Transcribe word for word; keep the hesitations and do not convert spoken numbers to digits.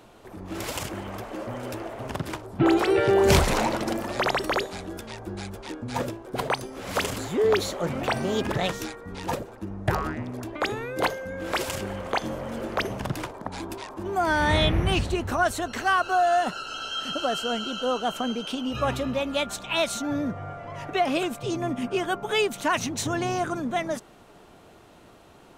Süß und klebrig. Nein, nicht die krosse Krabbe! Was sollen die Bürger von Bikini Bottom denn jetzt essen? Wer hilft ihnen, ihre Brieftaschen zu leeren, wenn es...